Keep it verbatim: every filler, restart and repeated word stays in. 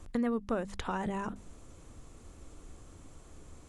and they were both tired out.